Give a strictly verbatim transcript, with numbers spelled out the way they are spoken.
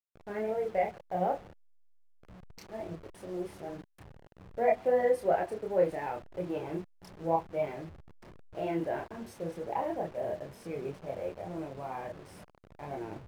finally back up. I need to get me some breakfast. Well, I took the boys out again, walked in, and uh, I'm so sick. I have like a, a serious headache. I don't know why. I just, I don't know.